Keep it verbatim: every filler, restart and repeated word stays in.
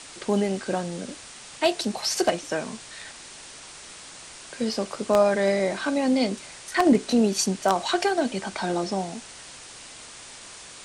도는 그런 하이킹 코스가 있어요. 그래서 그거를 하면은 산 느낌이 진짜 확연하게 다 달라서